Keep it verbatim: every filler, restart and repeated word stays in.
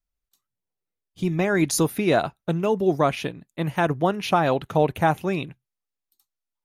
He married Sophia, a noble Russian, and had one child called Kathleen.